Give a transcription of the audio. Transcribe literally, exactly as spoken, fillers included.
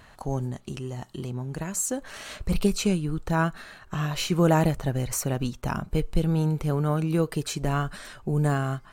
con il lemongrass perché ci aiuta a scivolare attraverso la vita. Peppermint è un olio che ci dà una